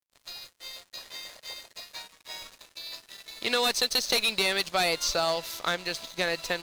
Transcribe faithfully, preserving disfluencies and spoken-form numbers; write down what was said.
You know what, since it's taking damage by itself, I'm just gonna ten